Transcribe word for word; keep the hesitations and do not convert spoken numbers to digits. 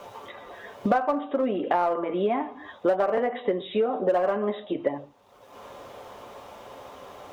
Va construir a Almeria la darrera extensió de la Gran Mesquita.